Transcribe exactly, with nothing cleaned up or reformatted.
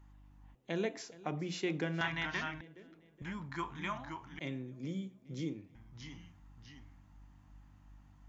Alex Abisheganaden, Liew Geok Leong, and Lee Tjin.